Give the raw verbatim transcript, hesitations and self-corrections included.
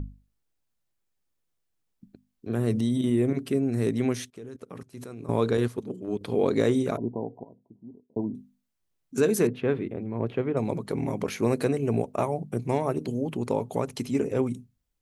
ما هي دي، يمكن هي دي مشكلة أرتيتا، إن هو جاي في ضغوط، هو جاي عليه توقعات كتير قوي. زي زي تشافي يعني، ما هو تشافي لما كان مع برشلونة كان اللي موقعه إن هو عليه ضغوط وتوقعات كتير قوي.